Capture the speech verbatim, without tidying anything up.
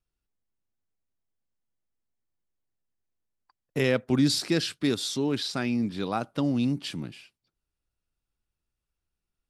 É por isso que as pessoas saem de lá tão íntimas.